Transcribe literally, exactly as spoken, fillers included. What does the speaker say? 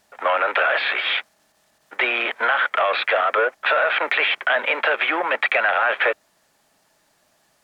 neununddreißig. Die Nachtausgabe veröffentlicht ein Interview mit Generalfeldmarschall